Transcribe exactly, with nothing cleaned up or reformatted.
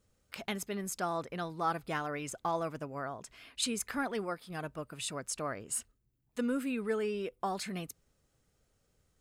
and it's been installed in a lot of galleries all over the world. She's currently working on a book of short stories. The movie really alternates